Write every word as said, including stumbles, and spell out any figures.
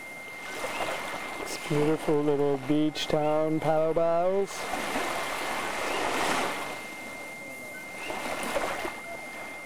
This beautiful little beach town, Paddle Bells.